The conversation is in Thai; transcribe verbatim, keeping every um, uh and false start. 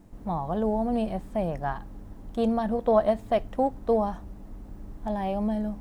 หมอก็รู้ว่ามันมีเอฟเฟกต์อะกินมาทุกตัวเอฟเฟกต์ทุกตัวอะไรก็ไม่รู้